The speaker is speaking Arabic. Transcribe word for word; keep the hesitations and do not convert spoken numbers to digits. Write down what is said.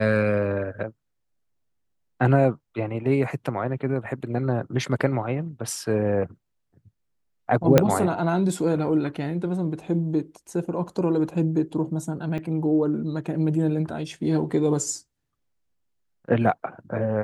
آه، انا يعني ليا حته معينه كده، بحب ان انا مش مكان معين بس آه، طب اجواء بص، معينه. انا انا عندي سؤال اقول لك. يعني انت مثلا بتحب تسافر اكتر، ولا بتحب تروح مثلا اماكن جوه المكان المدينه اللي انت عايش فيها وكده بس؟ لا.